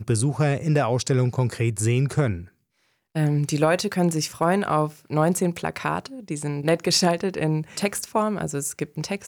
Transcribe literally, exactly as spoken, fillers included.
Besucher in der Ausstellung konkret sehen können. Ähm, die Leute können sich freuen auf neunzehn Plakate, die sind nett gestaltet in Textform, also es gibt einen Text